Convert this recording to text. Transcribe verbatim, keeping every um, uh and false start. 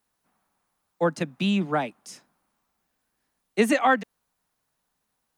or to be right? Is it our